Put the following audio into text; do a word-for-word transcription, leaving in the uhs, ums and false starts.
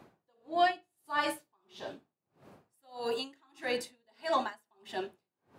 the void size function. So in contrary to the halo mass function,